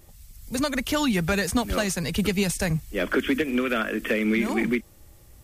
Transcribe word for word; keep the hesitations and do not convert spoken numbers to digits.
It's not going to kill you, but it's not no. pleasant. It could give you a sting. Yeah, of course, we didn't know that at the time. We, no. we, we